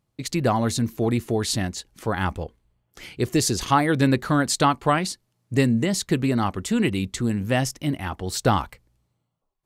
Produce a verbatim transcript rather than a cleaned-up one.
sixty dollars and forty-four cents for Apple. If this is higher than the current stock price, then this could be an opportunity to invest in Apple stock.